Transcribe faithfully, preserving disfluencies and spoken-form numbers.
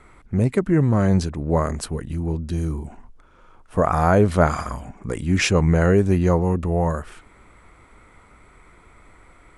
Make up your minds at once what you will do, for I vow that you shall marry the Yellow Dwarf."